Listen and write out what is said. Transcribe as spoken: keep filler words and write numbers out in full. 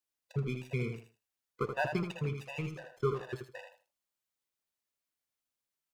can be changed, but nothing can be changed until that is done.